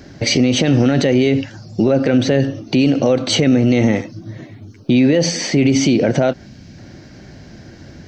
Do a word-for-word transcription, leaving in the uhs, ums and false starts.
Vaccination होना चाहिए वह क्रमशः तीन और छः महीने हैं। यूएस सीडीसी अर्थात